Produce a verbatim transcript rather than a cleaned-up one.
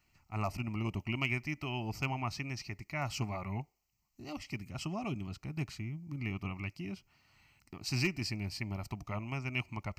αλαφρύνουμε λίγο το κλίμα, γιατί το θέμα μας είναι σχετικά σοβαρό. Ε, όχι σχετικά, σοβαρό είναι βασικά, εντάξει, μην λέω τώρα βλακίες. Συζήτηση είναι σήμερα αυτό που κάνουμε, δεν έχουμε